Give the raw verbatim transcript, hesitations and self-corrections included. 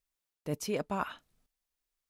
Daterbar